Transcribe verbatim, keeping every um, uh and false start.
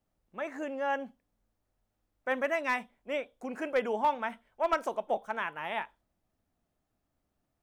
ไม่คืนเงินเป็นไปได้ไงนี่คุณขึ้นไปดูห้องไหมว่ามันสกปรกขนาดไหนอ่ะ